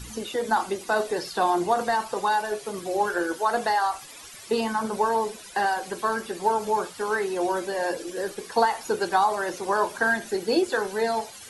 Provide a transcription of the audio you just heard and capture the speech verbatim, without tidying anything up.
He should not be focused on. What about the wide open border? What about being on the world, uh, the verge of World War Three, or the, the, the collapse of the dollar as the world currency? These are real